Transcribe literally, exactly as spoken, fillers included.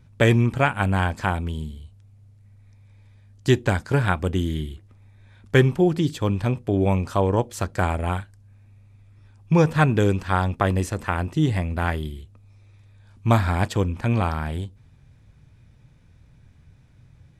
เป็นพระอนาคามีจิตตคฤหบดีเป็นผู้ที่ชนทั้งปวงเคารพสักการะเมื่อท่านเดินทางไปในสถานที่แห่งใดมหาชนทั้งหลาย